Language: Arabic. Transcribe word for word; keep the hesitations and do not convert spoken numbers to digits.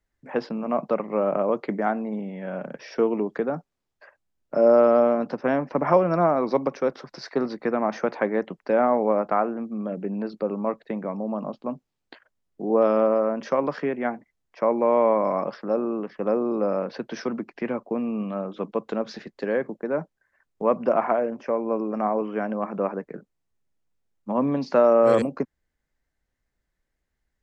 بحيث ان انا اقدر اواكب يعني آه، الشغل وكده. آه، انت فاهم، فبحاول ان انا اظبط شويه سوفت سكيلز كده مع شويه حاجات وبتاع، واتعلم بالنسبه للماركتينج عموما اصلا. وان شاء الله خير يعني، ان شاء الله خلال خلال آه، ست شهور بالكتير هكون آه، ظبطت نفسي في التراك وكده، وابدا احقق ان شاء الله اللي انا عاوزه يعني، واحده واحده كده. المهم انت ممكن